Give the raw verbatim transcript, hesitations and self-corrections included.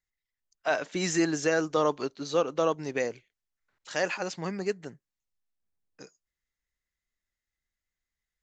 آه، في زلزال ضرب زر- ضرب نيبال. تخيل حدث مهم جدا.